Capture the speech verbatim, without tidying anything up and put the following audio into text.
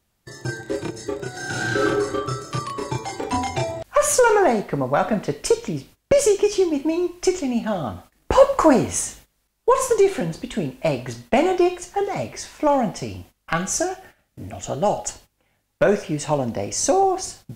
Assalamu alaikum and welcome to Titley's Busy Kitchen with me, Titley Nihan. Pop quiz! What's the difference between eggs Benedict and eggs Florentine? Answer, not a lot. Both use hollandaise sauce,